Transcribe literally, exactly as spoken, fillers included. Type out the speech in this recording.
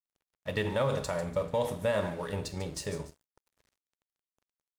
I didn't know at the time, but both of them were into me too.